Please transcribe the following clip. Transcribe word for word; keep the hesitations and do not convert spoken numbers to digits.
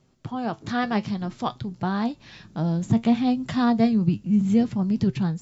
point of time I can afford to buy a second hand car then it will be easier for me to transfer